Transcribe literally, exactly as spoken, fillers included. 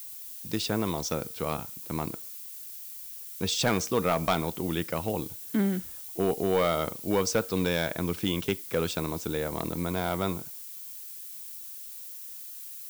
det känner man så, tror jag, när man när känslor drabbar en åt olika håll. Mm. Och, och oavsett om det är endorfinkickar, då känner man sig levande. Men även